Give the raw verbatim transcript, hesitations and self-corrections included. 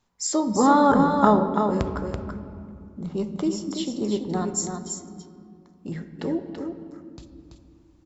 Subaru Outback две тысячи девятнадцать. YouTube.